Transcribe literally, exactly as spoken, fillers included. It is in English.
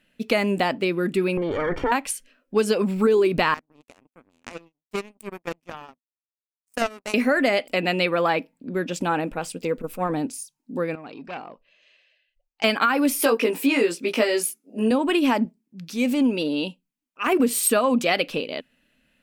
weekend that they were doing the air checks was a really bad weekend. I didn't do a good job. So they heard it, and then they were like, we're just not impressed with your performance. We're going to let you go. And I was so confused because nobody had given me, I was so dedicated.